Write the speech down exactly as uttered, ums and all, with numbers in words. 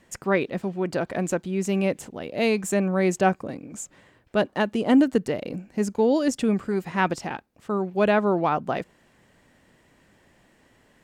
It's great if a wood duck ends up using it to lay eggs and raise ducklings. But at the end of the day, his goal is to improve habitat for whatever wildlife.